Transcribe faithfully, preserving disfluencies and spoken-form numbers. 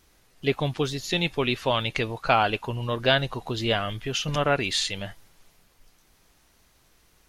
Le composizioni polifoniche vocali con un organico così ampio sono rarissime.